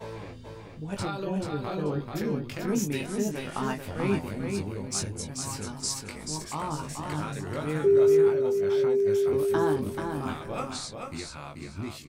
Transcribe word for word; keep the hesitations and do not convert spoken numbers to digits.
What hallo, what hallo, hallo, du kennst mich. I frage will Gerade gehört haben, das Album erscheint erst am fünften Aber wir haben nicht